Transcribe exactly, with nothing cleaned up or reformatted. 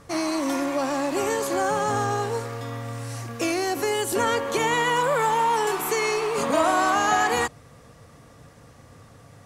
What is love if it's not guaranteed?